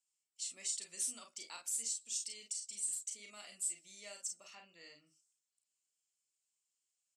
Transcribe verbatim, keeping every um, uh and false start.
Ich möchte wissen, ob die Absicht besteht, dieses Thema in Sevilla zu behandeln.